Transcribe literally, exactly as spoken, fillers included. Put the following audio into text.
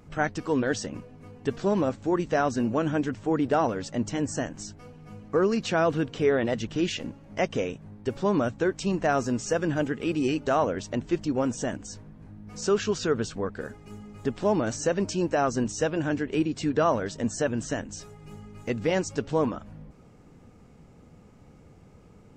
Practical Nursing. Diploma forty thousand one hundred forty dollars and ten cents. Early Childhood Care and Education, E C E, Diploma thirteen thousand seven hundred eighty-eight dollars and fifty-one cents. Social Service Worker. Diploma seventeen thousand seven hundred eighty-two dollars and seven cents. Advanced Diploma.